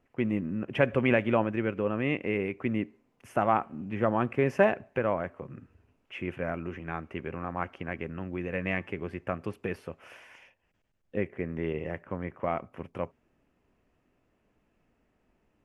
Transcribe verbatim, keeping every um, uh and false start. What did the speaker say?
quindi centomila chilometri, perdonami, e quindi stava, diciamo, anche sé, però ecco, cifre allucinanti per una macchina che non guiderei neanche così tanto spesso, e quindi eccomi qua, purtroppo.